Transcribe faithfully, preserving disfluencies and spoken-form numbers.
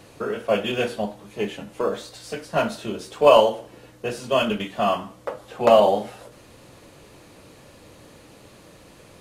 If I do this multiplication first, six times two is twelve. This is going to become twelve